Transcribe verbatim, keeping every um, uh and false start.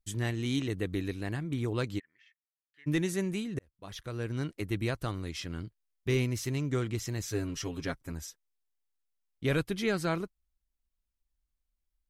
öznelliğiyle de belirlenen bir yola girmiş, kendinizin değil de başkalarının edebiyat anlayışının, beğenisinin gölgesine sığınmış olacaktınız. Yaratıcı yazarlık